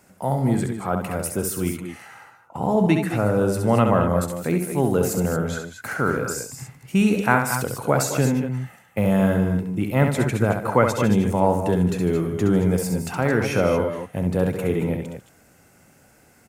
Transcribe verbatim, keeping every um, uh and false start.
All Music podcast this week, all because one of our most faithful listeners, Curtis, he asked a question, and the answer to that question evolved into doing this entire show and dedicating it